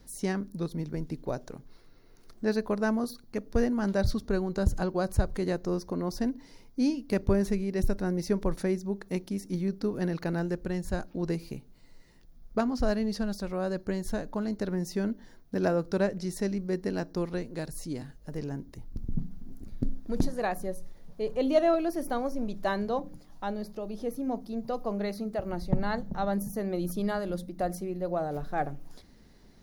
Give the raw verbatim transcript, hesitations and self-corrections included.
SIAM dos mil veinticuatro. Les recordamos que pueden mandar sus preguntas al WhatsApp que ya todos conocen y que pueden seguir esta transmisión por Facebook, X y YouTube en el canal de prensa U D G. Vamos a dar inicio a nuestra rueda de prensa con la intervención de la doctora Giselle Ivette de la Torre García. Adelante. Muchas gracias. Eh, el día de hoy los estamos invitando a nuestro vigésimo quinto Congreso Internacional Avances en Medicina del Hospital Civil de Guadalajara.